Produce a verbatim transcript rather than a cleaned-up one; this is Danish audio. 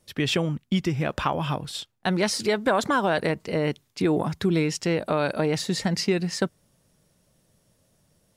inspiration i det her powerhouse. Jamen, jeg, jeg blev også meget rørt af, af de ord, du læste, og, og jeg synes, han siger det så